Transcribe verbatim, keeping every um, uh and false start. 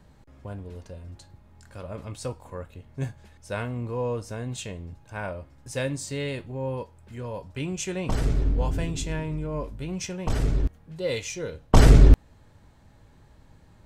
When will it end? God, I'm, I'm so quirky. Zango Zenshin. How? Zensei wo yo Bingshilin. Wo Fengxian yo Bingshilin. De shi.